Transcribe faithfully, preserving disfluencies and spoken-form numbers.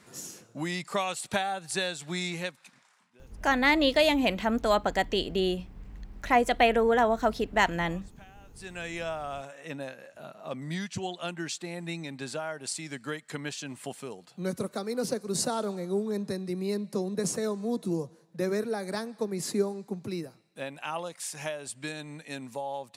We crossed paths as we have ก่อนหน้านี้ก็ยังเห็นทำตัวปกติดีใครจะไปรู้ล่ะว่าเขาคิดแบบนั้น in a uh, in a, a mutual understanding and desire to see the Great Commission fulfilled. Nuestros caminos se cruzaron en un entendimiento, un deseo mutuo de ver la gran comisión cumplida. And Alex has been involved